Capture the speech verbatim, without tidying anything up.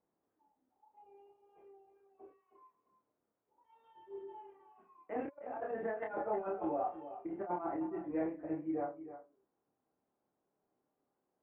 in ka da jani akan wannan ba ita ma in ji ya yi kan gida